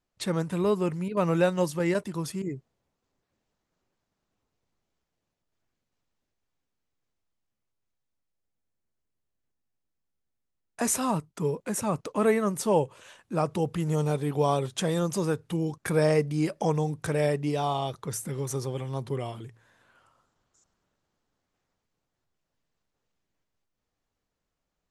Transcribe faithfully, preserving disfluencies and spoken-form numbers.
Cioè, mentre loro dormivano, li hanno svegliati così. Esatto, esatto. Ora io non so la tua opinione al riguardo, cioè io non so se tu credi o non credi a queste cose sovrannaturali.